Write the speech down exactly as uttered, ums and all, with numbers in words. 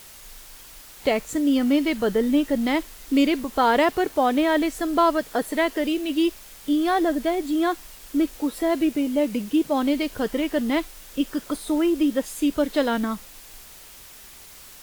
Tax नियमें दे बदलने कन्नै मेरे बपारै पर पौने आह्‌ले संभावत असरै करी मिगी इ'यां लगदा ऐ जि'यां में कुसै बी बेल्लै डिग्गी पौने दे खतरे कन्नै इक कसोई दी रस्सी पर चला नां।